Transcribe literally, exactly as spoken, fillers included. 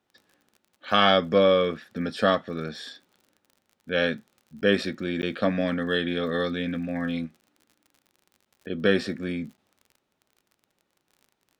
high above the metropolis, that basically they come on the radio early in the morning. They basically